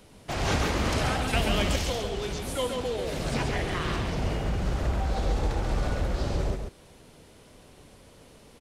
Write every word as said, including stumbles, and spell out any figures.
Allied soul is no more.